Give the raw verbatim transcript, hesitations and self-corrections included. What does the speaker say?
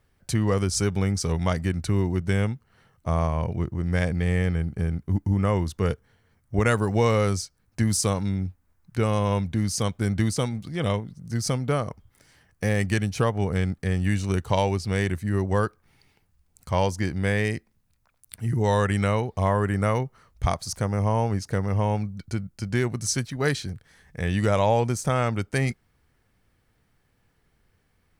two other siblings, so might get into it with them, uh, with, with Matt and Nan, and, and who, who knows. But whatever it was, do something dumb, do something, do something, you know, do something dumb and get in trouble. And, and usually a call was made if you were at work. Calls get made. You already know, I already know. Pops is coming home. He's coming home to, to deal with the situation. And you got all this time to think.